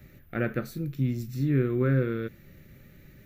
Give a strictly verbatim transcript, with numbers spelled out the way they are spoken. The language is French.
à la personne qui se dit euh, ouais, euh,